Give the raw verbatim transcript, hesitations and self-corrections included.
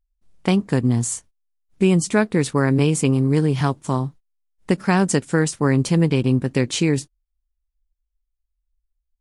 Thank goodness. The instructors were amazing and really helpful. The crowds at first were intimidating, but their cheers